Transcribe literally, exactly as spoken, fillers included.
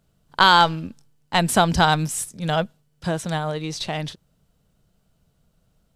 Um, and sometimes, you know, personalities change.